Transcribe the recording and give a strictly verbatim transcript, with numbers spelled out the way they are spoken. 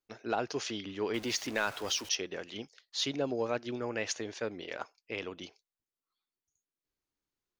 L'altro figlio e destinato a succedergli, si innamora di una onesta infermiera, Elodie.